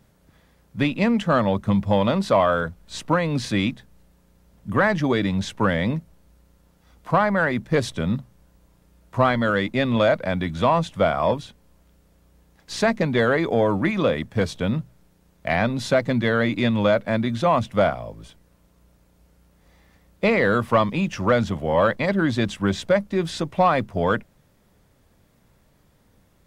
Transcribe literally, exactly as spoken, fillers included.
The internal components are spring seat, graduating spring, primary piston, primary inlet and exhaust valves, secondary or relay piston, and secondary inlet and exhaust valves. Air from each reservoir enters its respective supply port